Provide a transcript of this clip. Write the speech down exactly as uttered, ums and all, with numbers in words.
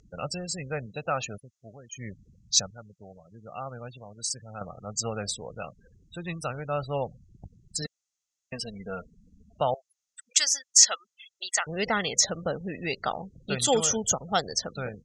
然后这件事情在你在大学的时候不会去想太多嘛，就是啊没关系嘛，我就试看看嘛，然后之后再说这样。所以你长越大的时候，这变成你的包，就是成你长越大，你的成本会越高，你做出转换的成本。对，